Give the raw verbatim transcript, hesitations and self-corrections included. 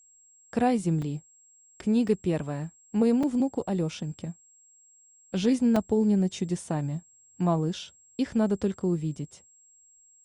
Край земли. Книга первая. Моему внуку Алешеньке. Жизнь наполнена чудесами. Малыш, их надо только увидеть.